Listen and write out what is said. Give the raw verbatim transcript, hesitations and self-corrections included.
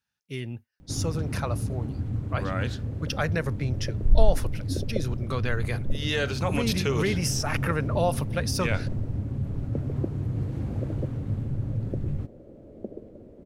in Southern California, right? Right. Which I'd never been to. Awful place. Jeez, I wouldn't go there again. Yeah, there's not really, much to it. Really saccharine, awful place. So. Yeah.